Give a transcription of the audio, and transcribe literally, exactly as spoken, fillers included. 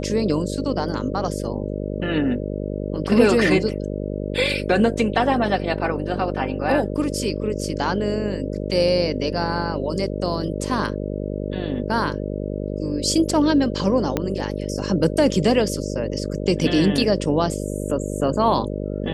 주행 연수도 나는 안 받았어. 음. 어, 도로 주행 그, 연수. 면허증 따자마자 그냥 바로 운전하고 다닌 거야? 어, 그렇지, 그렇지. 나는 그때 내가 원했던 차가 음. 그 신청하면 바로 나오는 게 아니었어. 한 몇 달 기다렸었어야 됐어. 그때 되게 음. 인기가 좋았었어서